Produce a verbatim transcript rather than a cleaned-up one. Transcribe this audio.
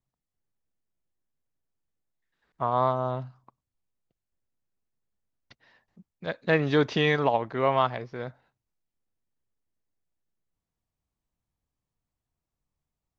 啊，那那你就听老歌吗？还是